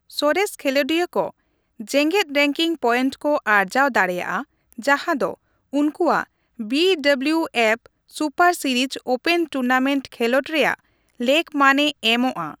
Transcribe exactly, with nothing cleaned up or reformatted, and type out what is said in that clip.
ᱥᱚᱨᱮᱥ ᱠᱷᱮᱞᱳᱰᱤᱭᱟᱹ ᱠᱚ ᱡᱮᱜᱮᱫ ᱨᱮᱝᱠᱤᱝ ᱯᱚᱭᱮᱱᱴ ᱠᱚ ᱟᱨᱡᱟᱣ ᱫᱟᱲᱮᱭᱟᱜᱼᱟ, ᱡᱟᱦᱟᱸ ᱫᱚ ᱩᱱᱠᱩᱣᱟᱜ B W F super series open tournament ᱠᱷᱮᱞᱳᱰ ᱨᱮᱭᱟᱜ ᱞᱮᱠᱢᱟᱱᱮ ᱮᱢᱚᱜᱼᱟ ᱾